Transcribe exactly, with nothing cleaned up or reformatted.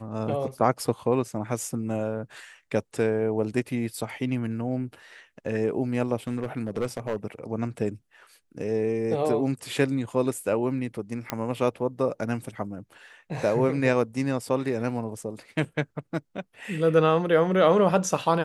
آه، اه. كنت عكسك خالص. انا حاسس ان آه، كانت آه، والدتي تصحيني من النوم. آه، قوم يلا عشان نروح المدرسة، حاضر وانام تاني. آه، اه. تقوم تشيلني خالص، تقومني توديني الحمام عشان اتوضى، انام في الحمام. تقومني اوديني اصلي، انام وانا بصلي. لا، ده انا عمري عمري عمري ما حد صحاني